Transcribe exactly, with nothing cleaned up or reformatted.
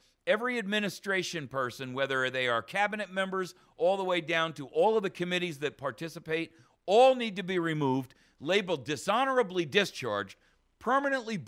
Every administration person, whether they are cabinet members all the way down to all of the committees that participate, all need to be removed, labeled dishonorably discharged, permanently